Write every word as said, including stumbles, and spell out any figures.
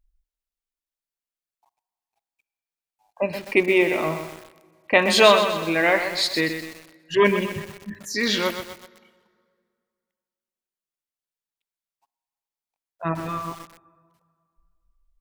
الكبير آه، كان جون اللي رايح يشتري، جوني سي جون. آه.